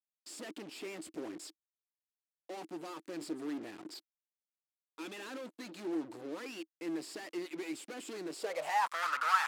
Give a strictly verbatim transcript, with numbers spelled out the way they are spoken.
second chance points off of offensive rebounds. I mean, I don't think you were great in the set, especially in the second half on the glass.